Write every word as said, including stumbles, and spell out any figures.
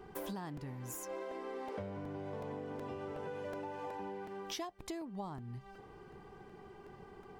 Flanders. Chapter one.